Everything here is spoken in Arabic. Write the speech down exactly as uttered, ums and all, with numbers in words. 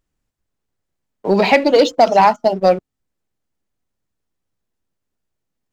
وبحب القشطة بالعسل برضه.